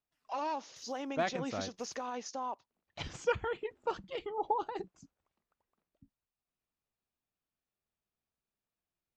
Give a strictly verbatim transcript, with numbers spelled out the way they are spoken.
Oh, flaming Back jellyfish inside. of the sky, stop! Sorry, fucking what?